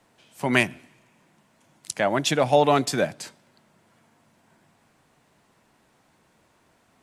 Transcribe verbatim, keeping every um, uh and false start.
for men. Okay, I want you to hold on to that.